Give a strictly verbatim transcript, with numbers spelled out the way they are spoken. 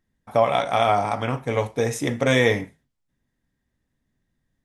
A, a- a menos que los estés siempre